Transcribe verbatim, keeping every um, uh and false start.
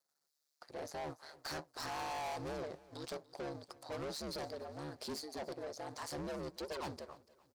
그래서 각 반을 무조건 그 번호 순서대로나 키 순서대로 해서 한 다섯 명이 뚜껑 만들어.